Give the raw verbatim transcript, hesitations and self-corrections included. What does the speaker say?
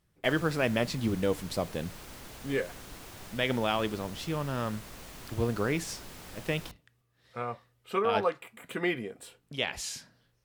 every person I mentioned you would know from something. Yeah. Megan Mullally was on. Was she on um, Will and Grace? I think. Oh, uh, so they're all uh, like comedians. Yes.